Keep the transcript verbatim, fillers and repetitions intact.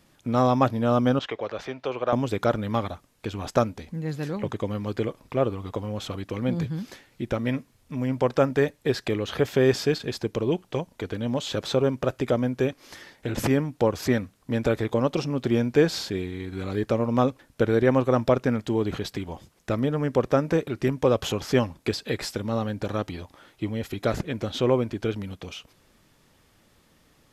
nada más ni nada menos que cuatrocientos gramos de carne magra, que es bastante. Desde luego. Lo que comemos de lo, claro, de lo que comemos habitualmente. Uh-huh. Y también muy importante es que los G F S, este producto que tenemos, se absorben prácticamente el cien por ciento, mientras que con otros nutrientes eh, de la dieta normal perderíamos gran parte en el tubo digestivo. También es muy importante el tiempo de absorción, que es extremadamente rápido y muy eficaz, en tan solo veintitrés minutos.